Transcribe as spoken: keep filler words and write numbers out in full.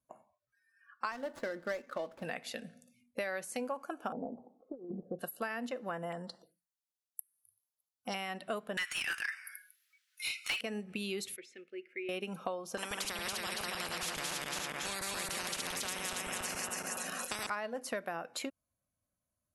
Eyelets are a great cold connection. They are a single component with a flange at one end and open at the other. They can be used for simply creating holes in a material. Eyelets are about two